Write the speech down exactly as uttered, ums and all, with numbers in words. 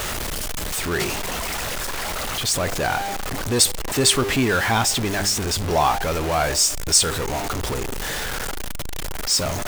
three. Just like that. This, this repeater has to be next to this block, otherwise the circuit won't complete. So